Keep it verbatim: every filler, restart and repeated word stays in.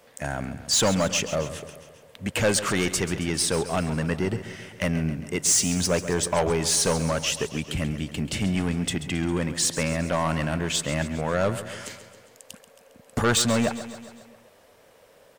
um, so much of, because creativity is so unlimited, and it seems like there's always so much that we can be continuing to do and expand on and understand more of. Personally,